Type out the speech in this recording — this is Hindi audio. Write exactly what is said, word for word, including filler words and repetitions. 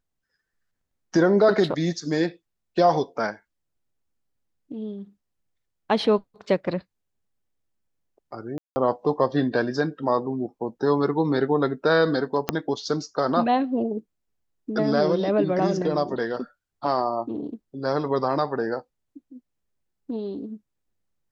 तिरंगा के अशोक। बीच में क्या होता है? हम्म अशोक चक्र। अरे यार, आप तो काफी इंटेलिजेंट मालूम होते हो मेरे को मेरे को लगता है मेरे को अपने क्वेश्चंस का ना मैं हूँ मैं हूँ लेवल लेवल बढ़ाओ इंक्रीज करना लेवल। पड़ेगा। हाँ, हम्म लेवल बढ़ाना पड़ेगा। हम्म